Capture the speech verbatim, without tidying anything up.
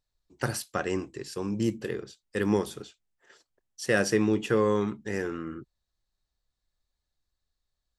transparentes, son vítreos, hermosos. Se hace mucho... Eh,